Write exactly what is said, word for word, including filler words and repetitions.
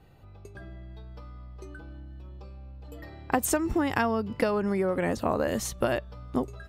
At some point I will go and reorganize all this, but... Oh,